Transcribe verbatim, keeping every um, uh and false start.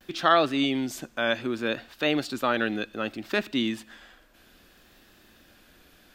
Charles Eames, uh, who was a famous designer in the nineteen fifties,